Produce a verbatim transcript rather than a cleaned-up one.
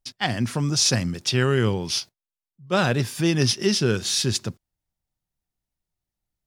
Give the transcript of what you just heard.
and from the same materials. But if Venus is a sister